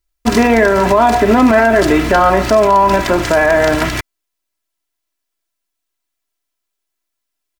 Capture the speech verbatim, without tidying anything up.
Dear, what in the matter be Johnny so long at the fair?